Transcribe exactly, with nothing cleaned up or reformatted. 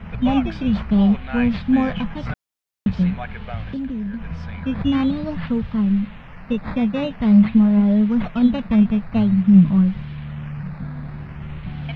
Monte's response was more affectionate. Indeed, his manner was so kind that several times morale was on the point of telling him off.